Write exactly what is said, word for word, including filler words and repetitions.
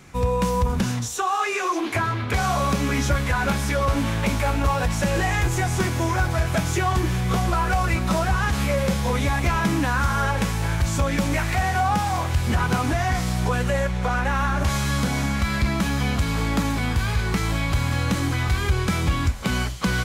Soy un campeón, brillo en cada acción, encarno la excelencia, soy pura perfección. Con valor y coraje voy a ganar. Soy un viajero, nada me puede parar.